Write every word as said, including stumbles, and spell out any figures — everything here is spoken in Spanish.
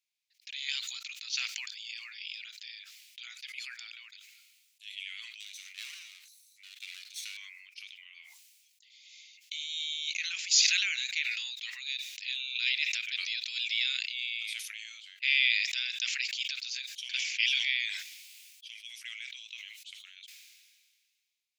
tres a cuatro tazas por día por ahí durante, durante mi jornada laboral. Y luego un poquito de agua, no te sirve mucho tomar agua. Y en la oficina la verdad que no, doctor, porque el aire está prendido todo el día y hace frío, sí. Eh, está, está fresquito, entonces son, café son, lo que... Son un poco friolentos también, se puede eso.